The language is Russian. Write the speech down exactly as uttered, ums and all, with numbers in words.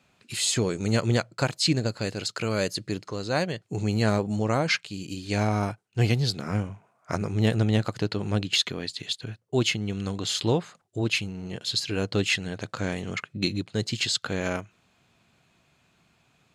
И все, у меня, у меня картина какая-то раскрывается перед глазами, у меня мурашки, и я, ну, я не знаю, она, меня, на меня как-то это магически воздействует. Очень немного слов, очень сосредоточенная такая немножко гипнотическая